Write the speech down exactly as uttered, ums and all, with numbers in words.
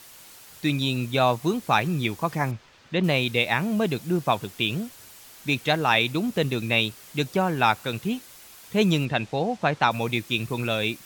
Tuy nhiên do vướng phải nhiều khó khăn, đến nay đề án mới được đưa vào thực tiễn. Việc trả lại đúng tên đường này được cho là cần thiết. Thế nhưng thành phố phải tạo mọi điều kiện thuận lợi